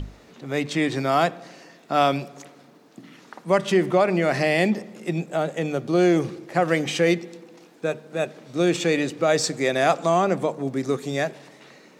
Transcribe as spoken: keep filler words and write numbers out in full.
to meet you tonight. Um, what you've got in your hand, in uh, in the blue covering sheet, that, that blue sheet is basically an outline of what we'll be looking at.